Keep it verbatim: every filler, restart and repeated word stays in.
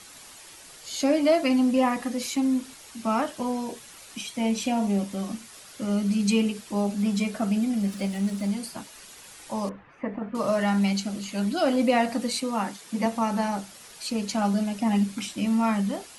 Şöyle benim bir arkadaşım var. O işte şey alıyordu. e, D J'lik bu D J kabini mi deniyor ne deniyorsa. O setup'ı öğrenmeye çalışıyordu. Öyle bir arkadaşı var. Bir defa da şey çaldığı mekana gitmişliğim vardı.